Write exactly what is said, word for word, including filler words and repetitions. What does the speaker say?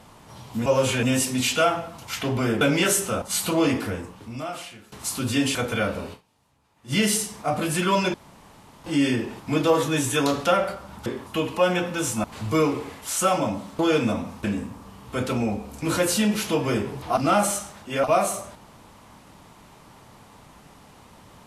Положение есть мечта, чтобы это место стройкой наших студенческих отрядов. Есть определенный, и мы должны сделать так, чтобы тот памятный знак был в самом стройном. Поэтому мы хотим, чтобы о нас и о вас